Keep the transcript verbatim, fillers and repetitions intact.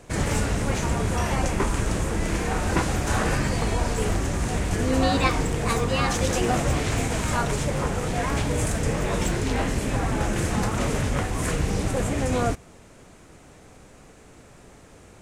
Mira, Adrián, te tengo.